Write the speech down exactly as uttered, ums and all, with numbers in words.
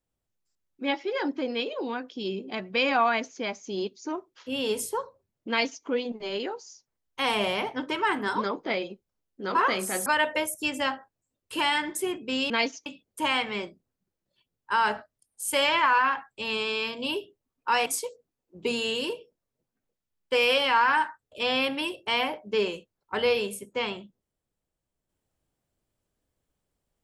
Minha filha, não tem nenhum aqui. É B O S S Y. Isso? Na Screen Nails. É, não tem mais não? Não tem. Não ah, tem. Tá... Agora pesquisa Can't Be na... Tamed. Ah, C A N B T A M E D. Olha aí, se tem.